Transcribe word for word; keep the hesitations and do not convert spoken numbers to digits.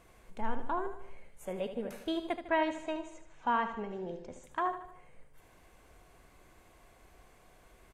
down on. So let me repeat the process, five millimeters up,